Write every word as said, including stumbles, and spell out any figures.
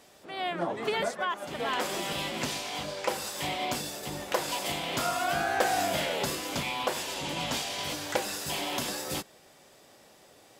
Mir viel Spaß gemacht.